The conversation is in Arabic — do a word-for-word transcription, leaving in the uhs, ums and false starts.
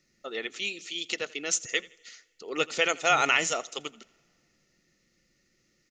يعني في في كده في ناس تحب تقول لك فعلا فعلا انا عايز ارتبط